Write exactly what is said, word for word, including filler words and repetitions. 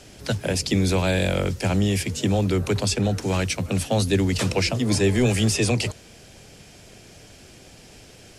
Ce qui nous aurait permis effectivement de potentiellement pouvoir être champion de France dès le week-end prochain. Vous avez vu, on vit une saison qui est